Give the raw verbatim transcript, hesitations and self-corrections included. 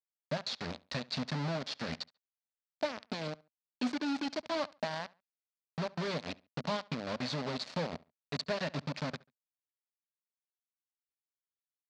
That street takes you to Maud Street. Thank you. Is it easy to park there? Not really. The parking lot is always full. It's better if we try to...